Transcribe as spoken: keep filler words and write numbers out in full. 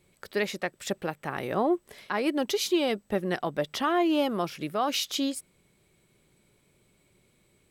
które się tak przeplatają, a jednocześnie pewne obyczaje, możliwości.